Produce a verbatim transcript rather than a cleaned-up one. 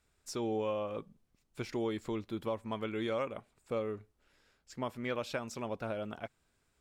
så uh, förstår ju fullt ut varför man väljer att göra det. För ska man förmedla känslan av att det här är en